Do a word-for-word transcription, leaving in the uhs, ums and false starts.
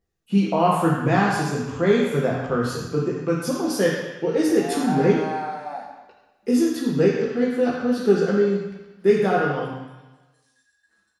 he offered masses and prayed for that person. But the, but someone said, well, isn't it too late? Is it too late to pray for that person? Because, I mean, they died alone.